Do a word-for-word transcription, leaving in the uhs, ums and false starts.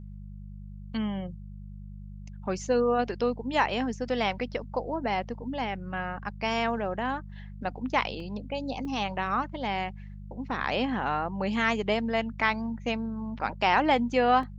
Ừm. Hồi xưa tụi tôi cũng vậy á, hồi xưa tôi làm cái chỗ cũ á bà, tôi cũng làm à, account đồ đó, mà cũng chạy những cái nhãn hàng đó, thế là cũng phải hở mười hai giờ đêm lên canh xem quảng cáo lên chưa.